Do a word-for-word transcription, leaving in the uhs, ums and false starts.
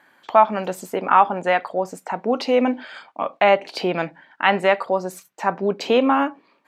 gesprochen und das ist eben auch ein sehr großes Tabuthemen, äh, Themen, ein sehr großes Tabuthema